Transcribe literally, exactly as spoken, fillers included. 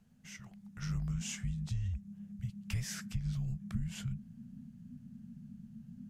Je me suis dit, mais qu'est-ce qu'ils ont pu se